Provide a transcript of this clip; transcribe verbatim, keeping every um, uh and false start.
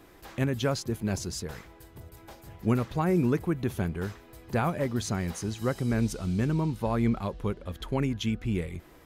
and adjust if necessary. When applying Liquid Defender, Dow AgroSciences recommends a minimum volume output of twenty G P A